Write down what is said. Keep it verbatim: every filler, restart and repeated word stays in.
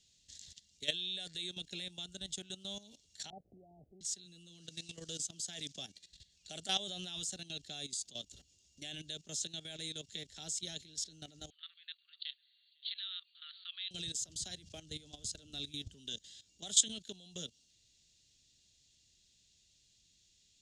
എല്ലാ ദൈവമക്കളെയും വന്ദനം ചൊല്ലുന്നു. കാപ്പിയ ഹിൽസിൽ നിന്നുകൊണ്ട് നിങ്ങളോട് സംസാരിപ്പാൻ കർത്താവ് തന്ന അവസരങ്ങൾക്കായി സ്തോത്രം. ഞാൻ എൻ്റെ പ്രസംഗവേളയിലൊക്കെ കാസിയ ഹിൽസിൽ നടന്ന ഉണർവിനെ കുറിച്ച് ചില സമയങ്ങളിൽ സംസാരിപ്പാൻ ദൈവം അവസരം നൽകിയിട്ടുണ്ട്. വർഷങ്ങൾക്ക് മുമ്പ്